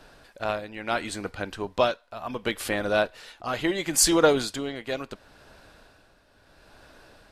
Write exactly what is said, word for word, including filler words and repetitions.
uh, and you're not using the pen tool, but uh, I'm a big fan of that. Uh, here you can see what I was doing again with the